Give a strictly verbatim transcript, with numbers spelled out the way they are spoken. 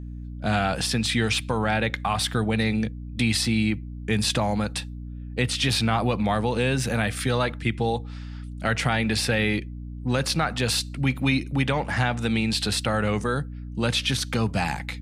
uh, since your sporadic Oscar-winning D C installment. It's just not what Marvel is, and I feel like people are trying to say, let's not just we we we don't have the means to start over. Let's just go back.